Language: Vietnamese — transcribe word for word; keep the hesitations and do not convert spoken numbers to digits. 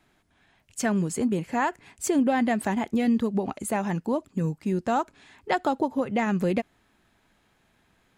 Trong một diễn biến khác, trưởng đoàn đàm phán hạt nhân thuộc Bộ Ngoại giao Hàn Quốc Noh Kyu-tok đã có cuộc hội đàm với đặc